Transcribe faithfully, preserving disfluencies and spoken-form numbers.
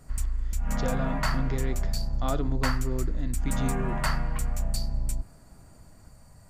Jalan Anggerek, Arumugam Road and P G Road.